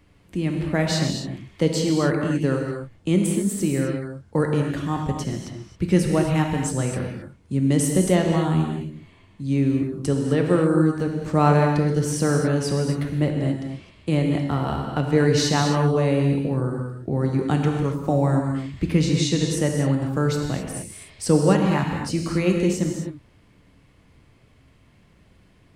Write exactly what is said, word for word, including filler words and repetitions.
The impression that you are either insincere or incompetent, because what happens later? You miss the deadline, you deliver the product or the service or the commitment in a, a very shallow way, or, or you underperform because you should have said no in the first place. So what happens? You create this impression